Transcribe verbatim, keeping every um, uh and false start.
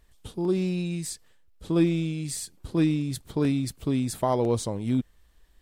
please, please, please, please, please follow us on YouTube.